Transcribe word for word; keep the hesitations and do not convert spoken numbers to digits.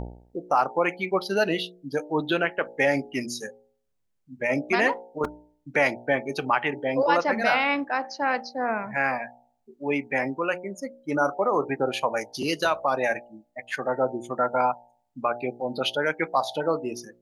তো তারপরে কি করছে জানিস, যে ওর জন্য একটা ব্যাংক কিনছে। ব্যাংক কিনে মানে? ওই ব্যাংক ব্যাংক এই যে মাটির ব্যাংক ও গুলা আচ্ছা, থাকে না, ব্যাংক, আচ্ছা আচ্ছা। হ্যাঁ, ওই ব্যাংক গুলা কিনছে। কেনার পরে ওর ভিতরে সবাই যে যা পারে আর কি, একশো টাকা, দুশো টাকা, বা কেউ পঞ্চাশ টাকা, কেউ পাঁচ টাকাও দিয়েছে।